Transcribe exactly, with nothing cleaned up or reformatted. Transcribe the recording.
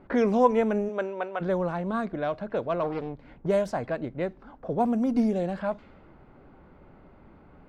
คือโลกนี้มันมันมันมันเลวร้ายมากอยู่แล้วถ้าเกิดว่าเรายังแย่ใส่กันอีกเนี่ยผมว่ามันไม่ดีเลยนะครับ